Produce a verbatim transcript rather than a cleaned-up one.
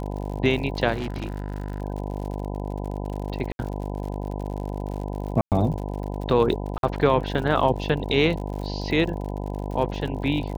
देनी चाहिए थी, ठीक है। हाँ। तो आपके ऑप्शन है ऑप्शन ए सिर, ऑप्शन बी